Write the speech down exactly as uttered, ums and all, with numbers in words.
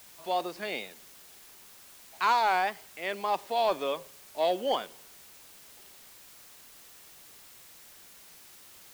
Father's hand. I and my Father are one.